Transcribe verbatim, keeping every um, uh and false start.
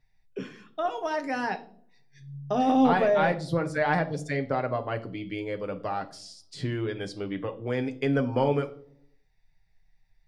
Oh my God. Oh, I, I just want to say I had the same thought about Michael B being able to box too in this movie, but when in the moment